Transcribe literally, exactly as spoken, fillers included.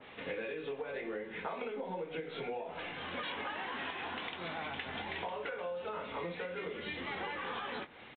and that is a wedding ring, I'm going to go home and drink some water. I'll do it all the time. I'm going to start doing it.